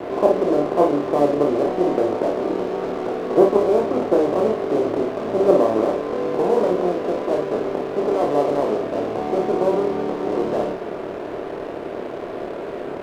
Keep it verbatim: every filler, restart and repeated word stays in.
fundamental inside the American bank. This will also save on expenses in the long run. For more information, check out our website. This is over.